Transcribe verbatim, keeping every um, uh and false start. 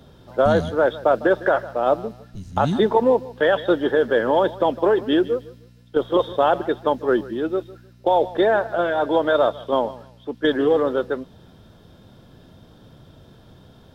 Já, isso já está descartado. Uhum. Assim como festas de Réveillon estão proibidas, as pessoas sabem que estão proibidas. Qualquer eh, aglomeração superior a um determinado